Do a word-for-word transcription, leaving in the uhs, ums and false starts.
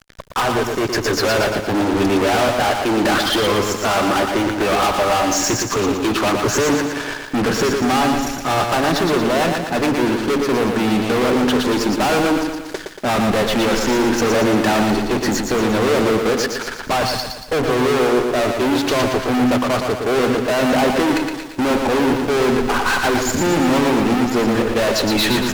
Other sectors as well are performing really well. That industrials, um, I think they are up around six point eight one percent. In the six months, uh, financials was led. I think the reflection of the lower interest rates environment um, that we are seeing, so running down it is falling away a little bit. But overall, uh, very strong performance across the board. And I think, you know, going forward, I, I see no reason that we should